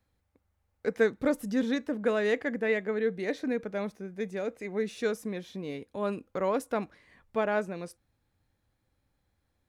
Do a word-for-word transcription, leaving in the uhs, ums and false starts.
Это просто держи это в голове, когда я говорю бешеный, потому что это делает его еще смешней. Он ростом по-разному.